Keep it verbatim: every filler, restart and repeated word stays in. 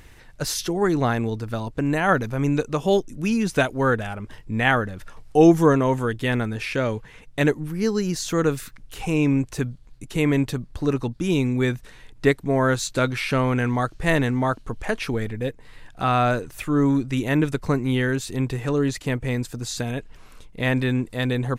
a storyline will develop, a narrative. I mean, the, the whole, we use that word, Adam, narrative, over and over again on the show, and it really sort of came to came into political being with Dick Morris, Doug Schoen, and Mark Penn, and Mark perpetuated it uh, through the end of the Clinton years into Hillary's campaigns for the Senate, and in and in her